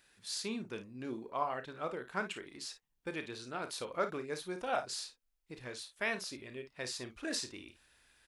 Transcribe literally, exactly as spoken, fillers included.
I've seen the new art in other countries, but it is not so ugly as with us. It has fancy and it has simplicity.